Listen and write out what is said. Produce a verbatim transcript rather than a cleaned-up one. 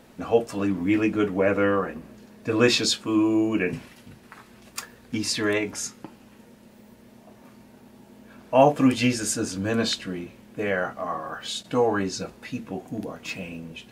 and hopefully really good weather and delicious food and Easter eggs. All through Jesus' ministry, there are stories of people who are changed.